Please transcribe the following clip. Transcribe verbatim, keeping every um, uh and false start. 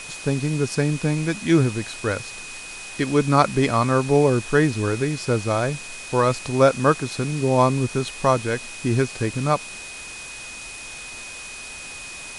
thinking the same thing that you have expressed. It would not be honorable or praiseworthy, says I, for us to let Murchison go on with this project he has taken up.